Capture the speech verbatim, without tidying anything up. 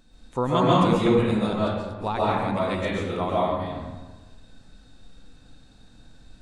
For a For moment, moment the opening inlet left, blackened by the edge of the dog man.